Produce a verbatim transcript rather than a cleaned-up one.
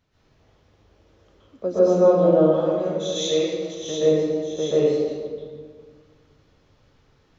позвони на номер шесть шесть шесть